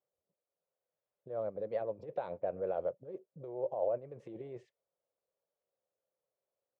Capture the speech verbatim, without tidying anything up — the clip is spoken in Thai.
เรียกว่าไงมันจะมีอารมณ์ที่ต่างกันเวลาแบบเฮ้ยดูออกว่านี่เป็นซีรีส์